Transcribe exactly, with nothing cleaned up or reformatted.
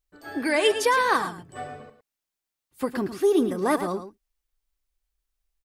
Great job! For completing the level,